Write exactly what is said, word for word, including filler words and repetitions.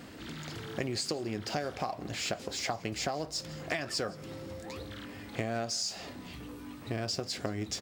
And you stole the entire pot when the chef was chopping shallots? Answer! Yes. Yes, that's right.